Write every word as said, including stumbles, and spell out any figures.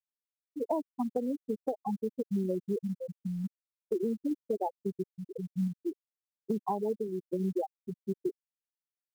U S companies prefer anti-technology investments to increase productivity and innovation in order to retain their equity.